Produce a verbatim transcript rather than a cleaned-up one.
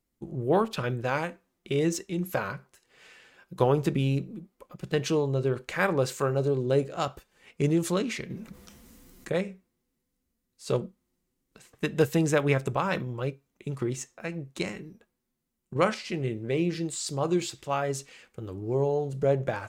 wartime, that is in fact going to be a potential another catalyst for another leg up in inflation. Okay, so th- the things that we have to buy might increase again. Russian invasion smothers supplies from the world's breadbasket.